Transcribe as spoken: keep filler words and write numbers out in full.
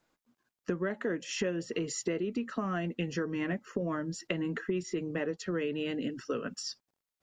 The record shows a steady decline in Germanic forms and increasing Mediterranean influence.